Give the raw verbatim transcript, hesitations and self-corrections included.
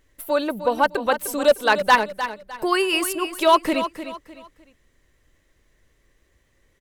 ਫੁੱਲ ਬਹੁਤ ਬਦਸੂਰਤ ਲੱਗਦਾ ਹੈ। ਕੋਈ ਇਸ ਨੂੰ ਕਿਉਂ ਖ਼ਰੀਦ